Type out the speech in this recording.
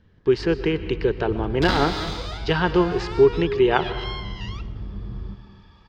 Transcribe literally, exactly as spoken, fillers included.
ᱯᱩᱭᱥᱟᱹ ᱛᱮ ᱴᱤᱠᱟᱹ ᱛᱟᱞᱢᱟ ᱢᱮᱱᱟᱜᱼᱟ ᱡᱟᱦᱟᱸ ᱫᱚ ᱥᱯᱩᱴᱱᱤᱠ ᱨᱮᱭᱟᱜ